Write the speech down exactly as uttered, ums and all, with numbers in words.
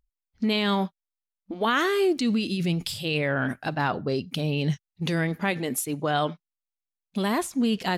Now, why do we even care about weight gain during pregnancy? Well, last week I